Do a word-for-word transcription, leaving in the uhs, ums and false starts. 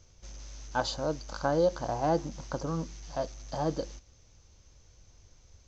عشر دقائق عاد نقدروا عاد